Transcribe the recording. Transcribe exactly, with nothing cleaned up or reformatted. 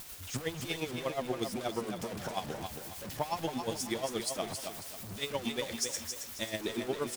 Drinking and whatever was never the problem. The problem was the other stuff. They don't mix. And in order